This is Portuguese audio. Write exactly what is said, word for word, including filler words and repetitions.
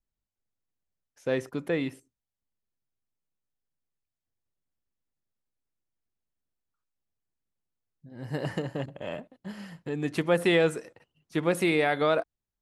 Só escuta isso. No- Tipo assim, eu, tipo assim, agora.